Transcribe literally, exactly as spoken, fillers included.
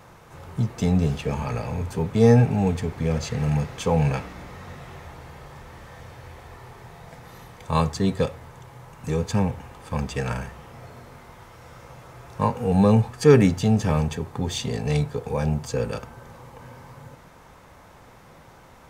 一点点就好了。我左边墨就不要写那么重了。好，这个流畅放进来。好，我们这里经常就不写那个弯折了。